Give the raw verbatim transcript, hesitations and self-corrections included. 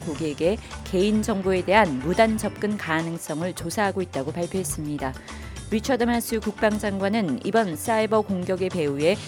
고객의 개인정보에 대한 무단 접근 가능성을 조사하고 있다고 발표했습니다. 리처드 마스 국방장관은 이번 사이버 공격의 배후에